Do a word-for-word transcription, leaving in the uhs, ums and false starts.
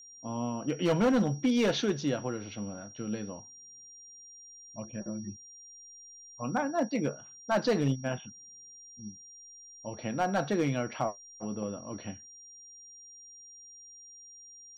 哦，有有没有那种毕业设计啊，或者是什么的，就是那种？OK OK。哦，那那这个那这个应该是，嗯，OK，那那这个应该是差不多的。OK。